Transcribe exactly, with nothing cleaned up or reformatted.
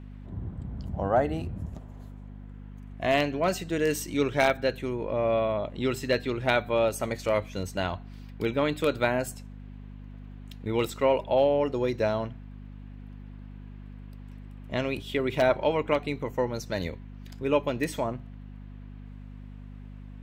Alrighty. And once you do this, you'll have that you uh, you'll see that you'll have uh, some extra options now. We'll go into advanced. We will scroll all the way down, and we, here we have overclocking performance menu. We'll open this one,